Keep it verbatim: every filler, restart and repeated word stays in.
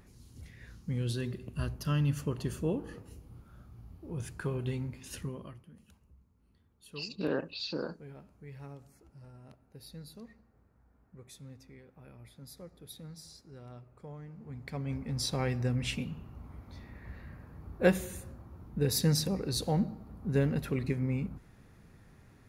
I'm using a Tiny forty-four with coding through Arduino. So sure, sure. we, ha we have uh, the sensor, proximity I R sensor, to sense the coin when coming inside the machine. If the sensor is on, then it will give me